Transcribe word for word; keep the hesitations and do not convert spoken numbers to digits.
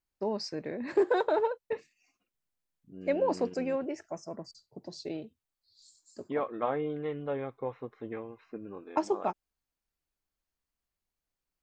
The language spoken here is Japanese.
どうするえ、もう卒業ですか、そろ今年とか。いや、来年大学は卒業するので、あ、そっか。